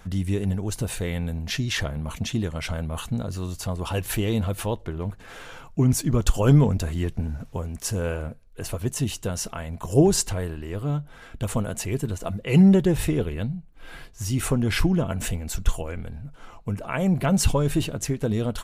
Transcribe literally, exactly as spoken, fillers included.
die wir in den Osterferien einen Skischein machten, Skilehrerschein machten, also sozusagen so halb Ferien, halb Fortbildung, uns über Träume unterhielten. Und äh, es war witzig, dass ein Großteil der Lehrer davon erzählte, dass am Ende der Ferien sie von der Schule anfingen zu träumen. Und ein ganz häufig erzählter Lehrer